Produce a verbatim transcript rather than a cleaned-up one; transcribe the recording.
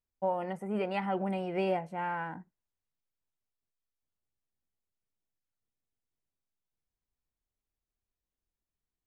O no sé si tenías alguna idea ya.